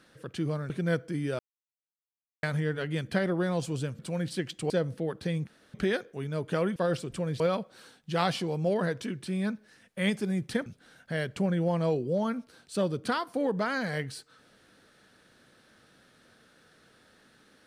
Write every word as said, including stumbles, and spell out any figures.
for two hundred. Looking at the uh, down here again, Taylor Reynolds was in twenty-six twelve, seven fourteen. Pitt, we know Cody first with twenty twelve. Joshua Moore had two ten. Anthony Timpton had twenty-one oh one. So the top four bags